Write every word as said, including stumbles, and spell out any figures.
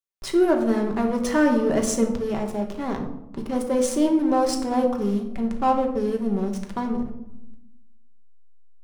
Two of them I will tell you as simply as I can, because they seem the most likely and probably the most common.